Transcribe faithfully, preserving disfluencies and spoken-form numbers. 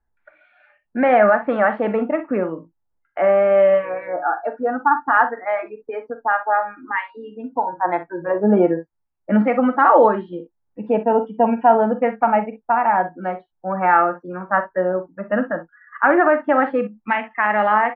Meu, assim, eu achei bem tranquilo. É, eu fui ano passado, né, e o preço tava mais em conta, né, para os brasileiros. Eu não sei como tá hoje, porque pelo que estão me falando, o preço tá mais equiparado, né, tipo, um real, assim, não tá tão compensando tanto. A única coisa que eu achei mais cara lá